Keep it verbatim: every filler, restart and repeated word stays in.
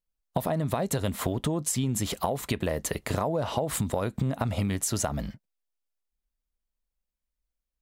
Auf einem weiteren Foto ziehen sich aufgeblähte, graue Haufenwolken am Himmel zusammen.